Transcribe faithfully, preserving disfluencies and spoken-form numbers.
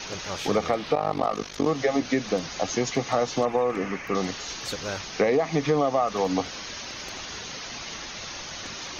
ودخلتها مع دكتور جامد جدا اسسني في حاجه اسمها باور الكترونكس. ريحني فيما بعد والله.